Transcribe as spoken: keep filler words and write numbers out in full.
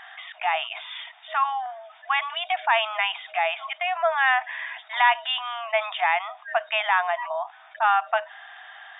guys. So, when we define nice guys, ito yung mga laging nandyan pag kailangan mo. Uh, pag